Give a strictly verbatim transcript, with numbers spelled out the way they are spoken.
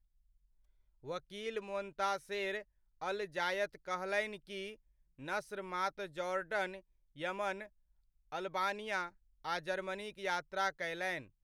वकील मोन्तासेर अल ज़ायत कहलनि कि नस्र मात्र जॉर्डन, यमन, अल्बानिया आ जर्मनीक यात्रा कयलनि।